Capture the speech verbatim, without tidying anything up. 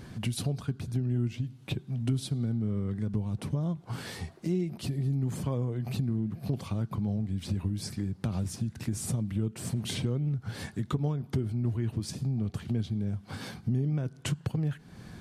du centre épidémiologique de ce même euh, laboratoire et qui nous, fera, qui nous montrera comment les virus, les parasites, les symbiotes fonctionnent et comment ils peuvent nourrir aussi notre imaginaire. Mais ma toute première